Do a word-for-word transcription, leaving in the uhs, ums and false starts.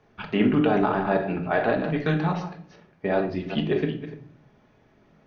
Nachdem du deine Einheiten weiterentwickelt hast, werden sie viel effizienter.